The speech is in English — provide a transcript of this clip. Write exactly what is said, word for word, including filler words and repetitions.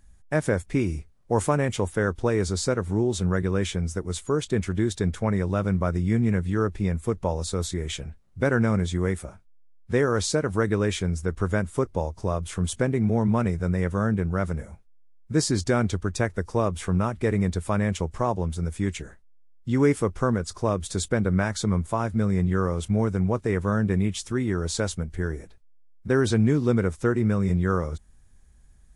F F P, or Financial Fair Play, is a set of rules and regulations that was first introduced in twenty eleven by the Union of European Football Association, better known as UEFA. They are a set of regulations that prevent football clubs from spending more money than they have earned in revenue. This is done to protect the clubs from not getting into financial problems in the future. UEFA permits clubs to spend a maximum five million euros more than what they have earned in each three-year assessment period. There is a new limit of thirty million euros.